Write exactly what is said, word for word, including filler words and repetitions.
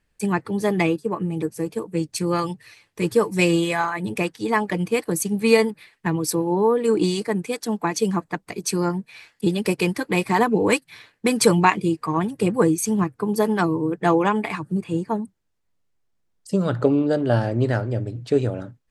sinh hoạt công dân đấy thì bọn mình được giới thiệu về trường, giới thiệu về uh, những cái kỹ năng cần thiết của sinh viên và một số lưu ý cần thiết trong quá trình học tập tại trường. Thì những cái kiến thức đấy khá là bổ ích. Bên trường bạn thì có những cái buổi sinh hoạt công dân ở đầu năm đại học như thế không? Sinh hoạt công dân là như nào nhỉ? Mình chưa hiểu lắm.